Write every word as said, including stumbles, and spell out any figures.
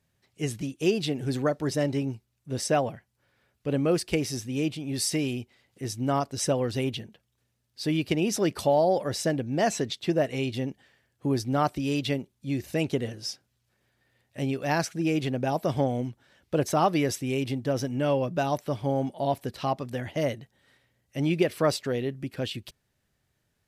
is the agent who's representing the seller. But in most cases, the agent you see is not the seller's agent. So you can easily call or send a message to that agent who is not the agent you think it is. And you ask the agent about the home, but it's obvious the agent doesn't know about the home off the top of their head. And you get frustrated because you can't.